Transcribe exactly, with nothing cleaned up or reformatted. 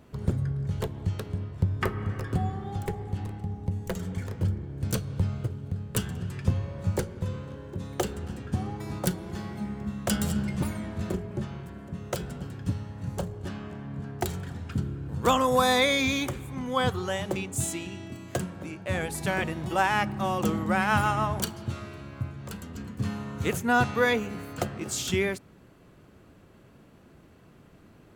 Run away from where the land meets sea. The air is turning black all around. It's not brave, it's sheer